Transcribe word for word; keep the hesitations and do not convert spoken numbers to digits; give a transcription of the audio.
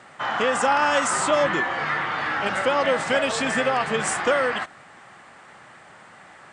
His eyes sold it, and Felder finishes it off, his third.